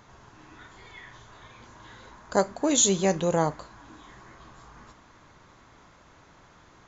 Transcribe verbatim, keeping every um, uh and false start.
какой же я дурак